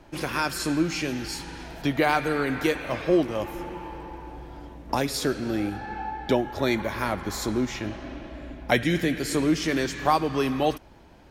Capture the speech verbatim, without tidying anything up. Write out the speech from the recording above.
to have solutions to gather and get a hold of. I certainly don't claim to have the solution. I do think the solution is probably multi-